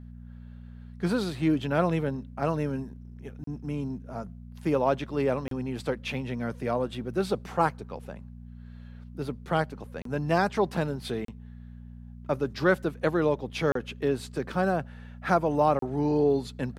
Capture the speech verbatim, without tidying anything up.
Because this is huge, and I don't even, I don't even mean uh, theologically, I don't mean we need to start changing our theology, but this is a practical thing. This is a practical thing. The natural tendency of the drift of every local church is to kind of have a lot of rules and